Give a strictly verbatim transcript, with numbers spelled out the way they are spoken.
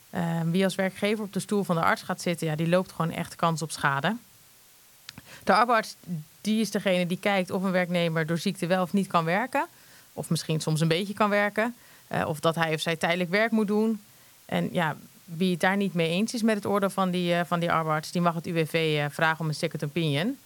Uh, wie als werkgever op de stoel van de arts gaat zitten, ja, die loopt gewoon echt kans op schade. De arbeidsarts, die is degene die kijkt of een werknemer door ziekte wel of niet kan werken. Of misschien soms een beetje kan werken. Uh, of dat hij of zij tijdelijk werk moet doen. En ja, wie het daar niet mee eens is met het oordeel van die, uh, van die arbeidsarts, die mag het U W V uh, vragen om een second opinion.